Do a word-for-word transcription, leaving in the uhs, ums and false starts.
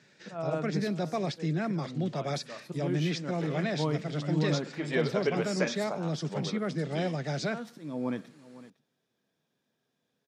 El president de Palestina, Mahmoud Abbas, i el ministre libanès d'Afers Estrangers, els dos van denunciar les ofensives d'Israel a Gaza